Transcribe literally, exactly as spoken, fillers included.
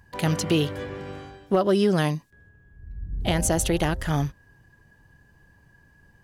come to be. What will you learn? Ancestry dot com.